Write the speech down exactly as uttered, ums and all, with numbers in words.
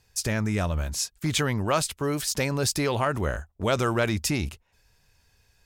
Stand the elements, featuring rust-proof stainless steel hardware, weather-ready teak,